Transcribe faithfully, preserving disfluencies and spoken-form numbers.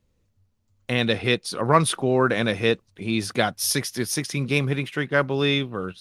and a hit, a run scored and a hit. He's got sixteen game hitting streak, I believe, or